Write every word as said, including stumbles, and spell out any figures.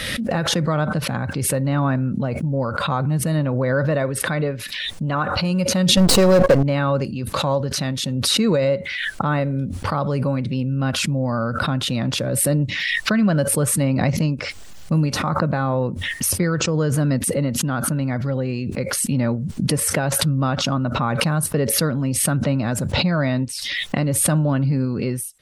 actually brought up the fact. He said, now I'm like more cognizant and aware of it. I was kind of not paying attention to it, but now that you've called attention to it, I'm probably going to be much more conscientious. And for anyone that's listening, I think when we talk about spiritualism, it's and it's not something I've really, you know, discussed much on the podcast, but it's certainly something as a parent and as someone who is